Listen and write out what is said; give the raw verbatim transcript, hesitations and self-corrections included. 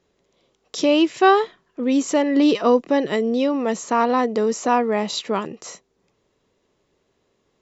Kiefer recently opened a new Masala Dosa restaurant